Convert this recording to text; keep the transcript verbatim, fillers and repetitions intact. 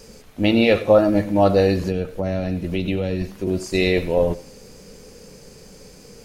Many economic models require individuals to save or